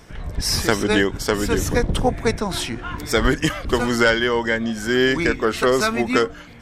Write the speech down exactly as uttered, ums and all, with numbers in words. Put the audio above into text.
Ça veut dire, ça veut ce dire serait quoi? Trop prétentieux. Ça veut dire que ça, vous allez organiser oui, quelque chose ça, ça pour dire... que